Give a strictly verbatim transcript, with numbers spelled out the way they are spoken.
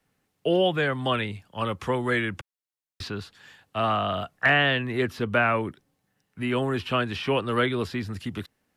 all their money on a prorated basis, uh, and it's about the owners trying to shorten the regular season to keep it